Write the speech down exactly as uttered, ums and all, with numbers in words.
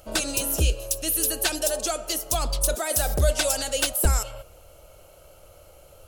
In this hit, this is the time that I drop this bomb. Surprise, I brought you another hit song.